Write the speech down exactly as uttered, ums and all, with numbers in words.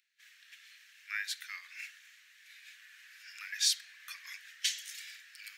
Nice car. Nice sport car.